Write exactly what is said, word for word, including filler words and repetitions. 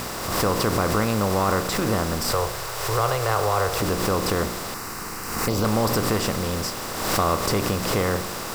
filter by bringing the water to them. And so running that water through the filter is the most efficient means of taking care